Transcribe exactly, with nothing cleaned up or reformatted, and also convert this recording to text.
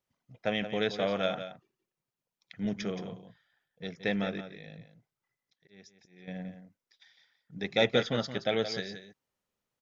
También por eso ahora mucho el tema de, este, de que hay personas que tal vez se,